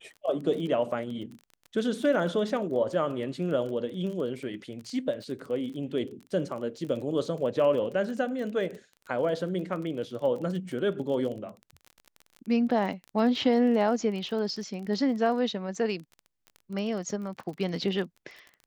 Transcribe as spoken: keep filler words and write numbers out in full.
需要一个医疗翻译。就是虽然说像我这样年轻人，我的英文水平基本是可以应对正常的基本工作生活交流，但是在面对海外生病看病的时候，那是绝对不够用的。明白，完全了解你说的事情。可是你知道为什么这里没有这么普遍的？就是